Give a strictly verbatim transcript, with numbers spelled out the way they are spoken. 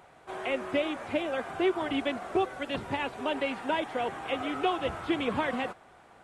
and Dave Taylor, they weren't even booked for this past Monday's Nitro, and you know that Jimmy Hart had